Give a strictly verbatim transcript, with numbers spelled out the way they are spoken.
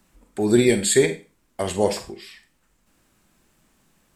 Podrien ser els boscos.